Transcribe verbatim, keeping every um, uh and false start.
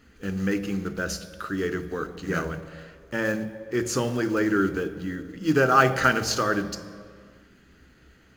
and making the best creative work, you yeah. know, and and it's only later that you that I kind of started